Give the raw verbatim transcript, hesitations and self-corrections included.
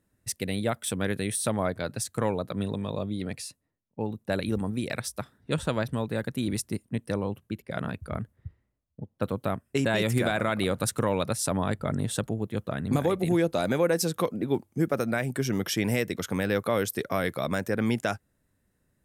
äskeinen jakso. Mä yritän just samaan aikaan tässä scrollata, milloin me ollaan viimeksi ollut täällä ilman vierasta. Jossain vaiheessa me oltiin aika tiivisti, nyt ei olla oltu pitkään aikaan. Mutta tota, tää ei ole hyvää radiota scrollata samaan aikaan, niin jos sä puhut jotain, niin mä, mä voin puhua jotain. Me voidaan itse asiassa niinku hypätä näihin kysymyksiin heti, koska meillä ei ole kauheasti aikaa. Mä en tiedä, mitä